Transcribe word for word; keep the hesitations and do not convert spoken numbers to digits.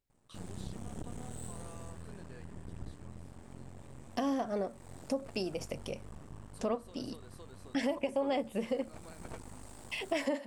鹿児島かなから船で行き来します。ああ、あの、トッピーでしたっけ？トそうですそうですそうロッピですそうですそうでー す。なんかそんなやつ。トロッピーっていう名前のやつです。